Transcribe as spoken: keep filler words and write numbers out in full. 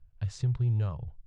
I simply know